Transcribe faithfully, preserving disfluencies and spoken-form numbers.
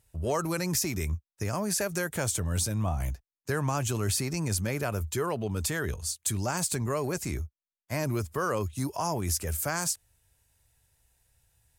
Award-winning seating, they always have their customers in mind. Their modular seating is made out of durable materials to last and grow with you. And with Burrow, you always get fast